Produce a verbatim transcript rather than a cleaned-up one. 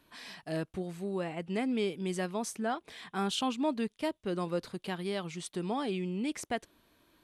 euh, pour vous, Adnan. Mais, mais avant cela, un changement de cap dans votre carrière, justement, et une expatriation